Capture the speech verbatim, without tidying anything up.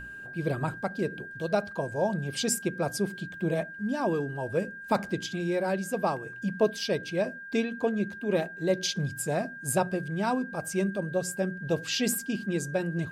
I w ramach pakietu. Dodatkowo nie wszystkie placówki, które miały umowy, faktycznie je realizowały. I po trzecie, tylko niektóre lecznice zapewniały pacjentom dostęp do wszystkich niezbędnych